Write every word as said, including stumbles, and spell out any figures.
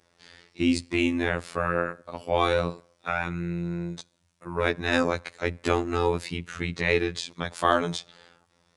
he's been there for a while, and right now, like, I don't know if he predated McFarland